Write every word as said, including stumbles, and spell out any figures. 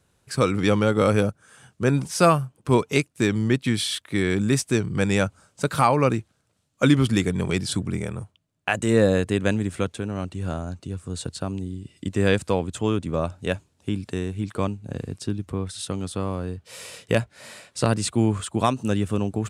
hold, vi har med at gøre her. Men så på ægte midtjysk øh, liste-manér, så kravler de, og lige pludselig ligger de nummer et i Superligaen nu. Ja, det er, det er et vanvittigt flot turnaround, de har, de har fået sat sammen i, i det her efterår. Vi troede jo, de var ja, helt, øh, helt gone øh, tidligt på sæsonen, og så, øh, ja, så har de sgu, sgu ramt den, når de har fået nogle gode